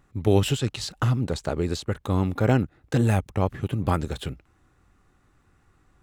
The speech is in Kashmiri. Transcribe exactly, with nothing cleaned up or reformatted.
بہٕ اوسُس أکس اہم دستاویزس پیٹھ کٲم کران تہٕ لیپ ٹاپ ہیوٚتن بنٛد گژھُن۔